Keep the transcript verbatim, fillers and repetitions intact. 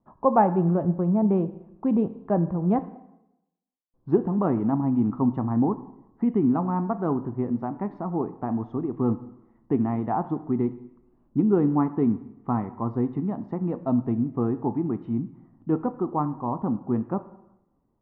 Có bài bình luận với nhan đề quy định cần thống nhất. Giữa tháng bảy năm hai nghìn không trăm hai mươi mốt, khi tỉnh Long An bắt đầu thực hiện giãn cách xã hội tại một số địa phương, tỉnh này đã áp dụng quy định những người ngoài tỉnh phải có giấy chứng nhận xét nghiệm âm tính với covid mười chín được cấp cơ quan có thẩm quyền cấp.